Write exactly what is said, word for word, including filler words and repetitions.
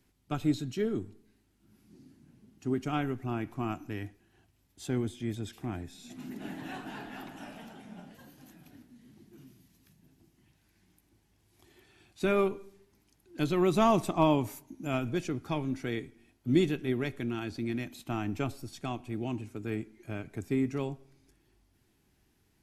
but he's a Jew. To which I replied quietly, so was Jesus Christ. So, as a result of uh, the Bishop of Coventry immediately recognizing in Epstein just the sculpture he wanted for the uh, cathedral,